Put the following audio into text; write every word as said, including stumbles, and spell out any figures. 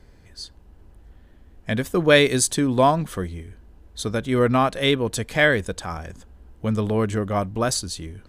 And if the way is too long for you, so that you are not able to carry the tithe, when the Lord your God blesses you,